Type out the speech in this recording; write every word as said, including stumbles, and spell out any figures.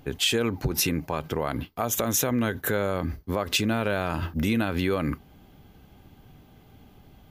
cel puțin patru ani. Asta înseamnă că vaccinarea din avion